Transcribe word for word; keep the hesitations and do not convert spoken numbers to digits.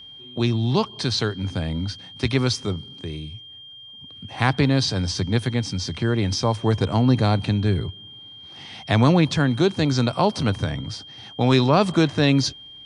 We look to certain things to give us the, the happiness and the significance and security and self-worth that only God can do. And when we turn good things into ultimate things, when we love good things